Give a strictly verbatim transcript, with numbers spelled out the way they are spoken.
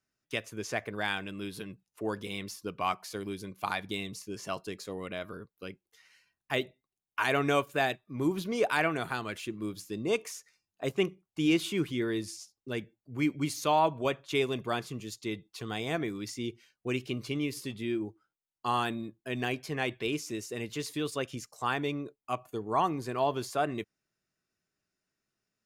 get to the second round and losing four games to the Bucks or losing five games to the Celtics or whatever. Like, I I don't know if that moves me. I don't know how much it moves the Knicks. I think the issue here is, like, we, we saw what Jalen Brunson just did to Miami. We see what he continues to do on a night-to-night basis, and it just feels like he's climbing up the rungs, and all of a sudden, if